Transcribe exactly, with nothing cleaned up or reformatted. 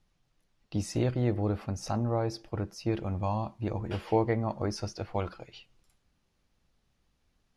Die Serie wurde von Sunrise produziert und war, wie auch ihr Vorgänger, äußerst erfolgreich.